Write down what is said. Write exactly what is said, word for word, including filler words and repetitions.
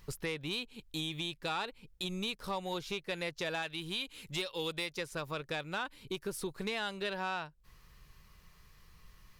दोस्तै दी ईवी कार इन्नी खमोशी कन्नै चला दी ही जे ओह्दे च सफर करना इक सुखने आंह्गर हा।